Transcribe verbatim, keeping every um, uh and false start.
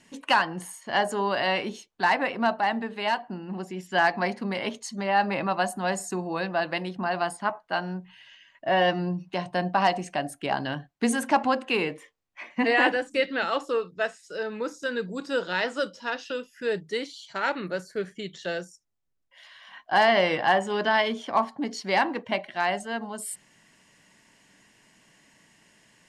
Nicht ganz. Also äh, ich bleibe immer beim Bewerten, muss ich sagen, weil ich tue mir echt schwer, mir immer was Neues zu holen, weil wenn ich mal was hab, dann, ähm, ja, dann behalte ich es ganz gerne, bis es kaputt geht. Ja, das geht mir auch so. Was äh, musste eine gute Reisetasche für dich haben? Was für Features? Ey, also da ich oft mit schwerem Gepäck reise, muss